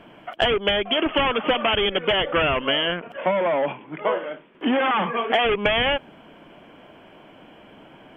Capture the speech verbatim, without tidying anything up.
Hey, man, get a phone to somebody in the background, man. Hold on. Yeah. Hey, man.